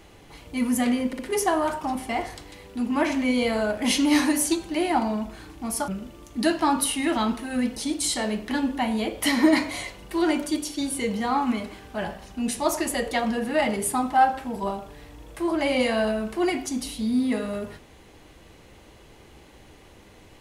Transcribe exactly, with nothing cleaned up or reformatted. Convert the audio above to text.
Et vous allez plus savoir qu'en faire. Donc moi je l'ai euh, je l'ai recyclé en, en sorte de peinture un peu kitsch avec plein de paillettes. Pour les petites filles c'est bien, mais voilà. Donc je pense que cette carte de vœux elle est sympa pour, euh, pour, les, euh, pour les petites filles. Euh,